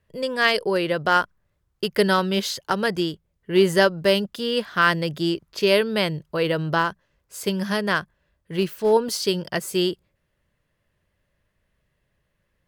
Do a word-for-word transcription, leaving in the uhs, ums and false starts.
ꯅꯤꯡꯉꯥꯏ ꯑꯣꯏꯔꯕ ꯏꯀꯣꯅꯣꯃꯤꯁꯠ ꯑꯃꯗꯤ ꯔꯤꯖꯔꯚ ꯕꯦꯡꯛꯀꯤ ꯍꯥꯟꯅꯒꯤ ꯆꯦꯔꯃꯦꯟ ꯑꯣꯏꯔꯝꯕ ꯁꯤꯡꯍꯅ ꯔꯤꯐꯣꯔꯃꯁꯤꯡ ꯑꯁꯤ